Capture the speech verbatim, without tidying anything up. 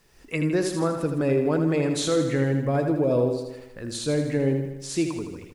In this month of May, one man sojourned by the wells and sojourned secretly.